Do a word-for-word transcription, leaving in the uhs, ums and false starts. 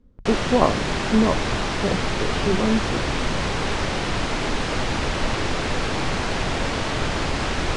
It was not the success that she wanted.